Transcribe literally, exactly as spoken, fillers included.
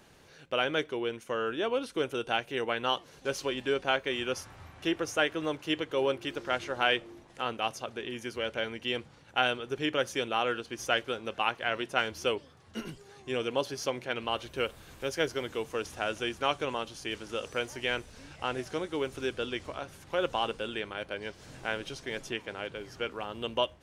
But I might go in for, yeah, we'll just go in for the P.E.K.K.A here, why not? This is what you do with P E K K A, you just keep recycling them, keep it going, keep the pressure high, and that's the easiest way of playing the game. Um, the people I see on ladder just be cycling in the back every time, so, you know, there must be some kind of magic to it. This guy's going to go for his Tesla, he's not going to manage to save his little Prince again, and he's going to go in for the ability, quite a, quite a bad ability in my opinion, and um, he's just going to get taken out, it's a bit random, but